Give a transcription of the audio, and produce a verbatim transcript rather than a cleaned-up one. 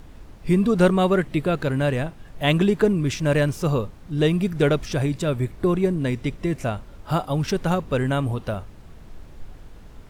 हिंदू धर्मावर टीका करणाऱ्या अँग्लिकन मिशनऱ्यांसह लैंगिक दडपशाहीच्या व्हिक्टोरियन नैतिकतेचा हा अंशतः परिणाम होता.